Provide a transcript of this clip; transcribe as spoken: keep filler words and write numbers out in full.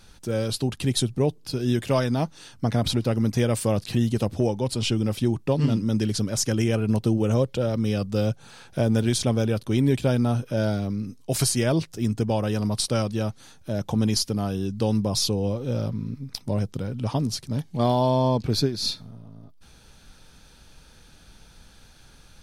stort krigsutbrott i Ukraina. Man kan absolut argumentera för att kriget har pågått sedan tjugo fjorton, mm. men, men det liksom eskalerade något oerhört med eh, när Ryssland väljer att gå in i Ukraina eh, officiellt, inte bara genom att stödja eh, kommunisterna i Donbass och eh, vad heter det? Luhansk, nej? Ja, precis.